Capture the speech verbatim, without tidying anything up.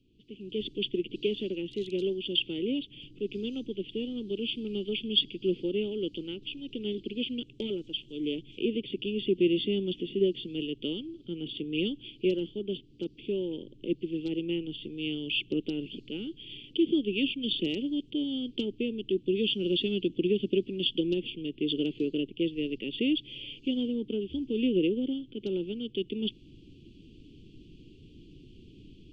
τεχνικές υποστηρικτικές εργασίες για λόγους ασφαλείας, προκειμένου από Δευτέρα να μπορέσουμε να δώσουμε σε κυκλοφορία όλο τον άξονα και να λειτουργήσουν όλα τα σχολεία. Ήδη ξεκίνησε η υπηρεσία μας στη σύνταξη μελετών ανά σημείο, ιεραρχώντας τα πιο επιβεβαρημένα σημεία ως πρωταρχικά, και θα οδηγήσουν σε έργο τα, τα οποία με το Υπουργείο, συνεργασία με το Υπουργείο, θα πρέπει να συντομεύσουμε τις γραφειοκρατικές διαδικασίες για να δημοπρατηθούν πολύ γρήγορα. Καταλαβαίνετε ότι είμαστε